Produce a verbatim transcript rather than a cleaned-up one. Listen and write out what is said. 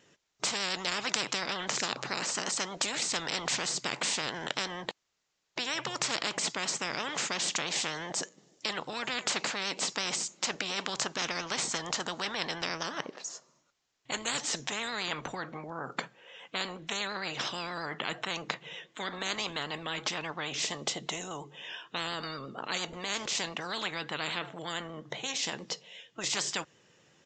to navigate their own thought process and do some introspection and be able to express their own frustrations in order to create space to be able to better listen to the women in their lives. And that's very important work and very hard, I think, for many men in my generation to do. Um, I had mentioned earlier that I have one patient who's just a